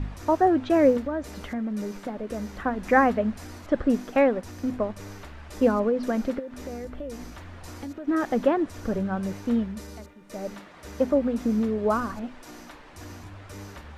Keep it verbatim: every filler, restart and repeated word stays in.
Although Jerry was determinedly set against hard driving to please careless people, he always went a good fair pace, and was not against putting on the scene, as he said, if only he knew why.